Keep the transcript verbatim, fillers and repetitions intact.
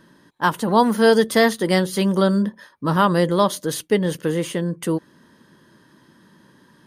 After one further test against England, Mohammed lost the spinner's position to